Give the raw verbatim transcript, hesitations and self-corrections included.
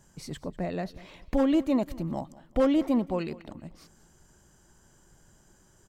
της κοπέλας. Πολύ την εκτιμώ, πολύ την υπολείπτομαι.